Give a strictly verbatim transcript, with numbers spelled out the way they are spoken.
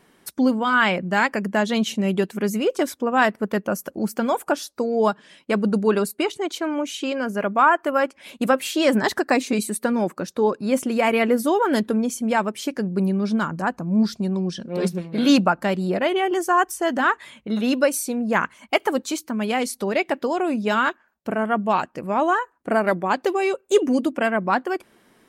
всплывает, да, когда женщина идет в развитие, всплывает вот эта установка, что я буду более успешной, чем мужчина, зарабатывать. И вообще, знаешь, какая еще есть установка, что если я реализованная, то мне семья вообще как бы не нужна, да, там муж не нужен. Mm-hmm. То есть либо карьера, реализация, да, либо семья. Это вот чисто моя история, которую я прорабатывала, прорабатываю и буду прорабатывать.